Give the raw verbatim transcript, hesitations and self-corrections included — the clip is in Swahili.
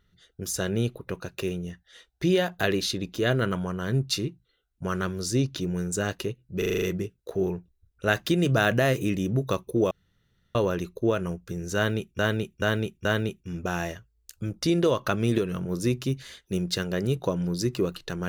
msanii kutoka Kenya. Pia alishirikiana na mwananchi mwanamuziki mwenzake Bebe Cool. Lakini baadaye iliibuka kuwa walikuwa na upinzani ndani ndani ndani mbaya. Mtindo wa Chameleone wa muziki ni mchanganyiko wa muziki wa kitamaduni